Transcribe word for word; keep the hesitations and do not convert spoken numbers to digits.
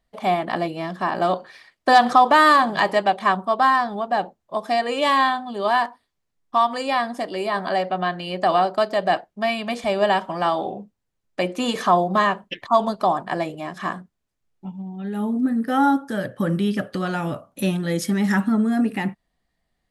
แทนอะไรเงี้ยค่ะแล้วเตือนเขาบ้างอาจจะแบบถามเขาบ้างว่าแบบโอเคหรือยังหรือว่าพร้อมหรือยังเสร็จหรือยังอะไรประมาณนี้แต่ว่าก็จะแบบไม่ไม่ใช้เวลาของเราไปจี้เขามากเท่าเมื่อก่อนอะไรเงี้ยค่ะ อ๋อแล้วมันก็เกิดผลดีกับตัวเราเองเลยใช่ไหมคะเพื่อเมื่อมีการ